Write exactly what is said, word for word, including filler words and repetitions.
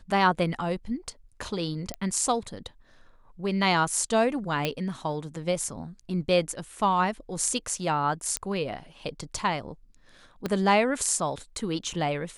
They are then opened, cleaned and salted, when they are stowed away in the hold of the vessel, in beds of five or six yards square, head to tail, with a layer of salt to each layer of